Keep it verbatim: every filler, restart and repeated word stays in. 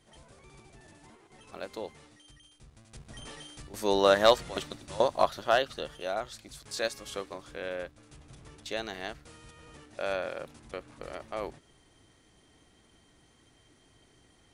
Maar let op. Hoeveel uh, health points moet ik nog? achtenvijftig. Ja, als ik iets van zestig of zo kan gegennen heb. Uh, uh, uh, oh.